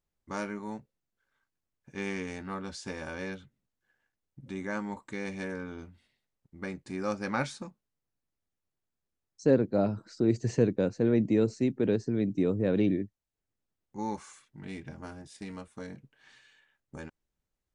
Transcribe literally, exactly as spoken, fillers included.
embargo, eh, no lo sé, a ver, digamos que es el veintidós de marzo. Cerca, estuviste cerca. Es el veintidós, sí, pero es el veintidós de abril. Uf, mira, más encima fue. Bueno.